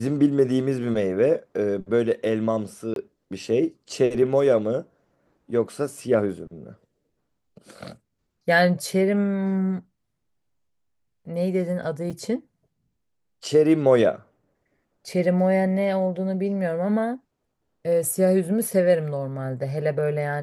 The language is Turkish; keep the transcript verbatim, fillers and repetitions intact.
Bizim bilmediğimiz bir meyve. Ee, böyle elmamsı bir şey. Çerimoya mı yoksa siyah üzüm mü? Yani çerim ne dedin adı için? Çerimoya. Çerimoya ne olduğunu bilmiyorum ama e, siyah üzümü severim normalde. Hele böyle yani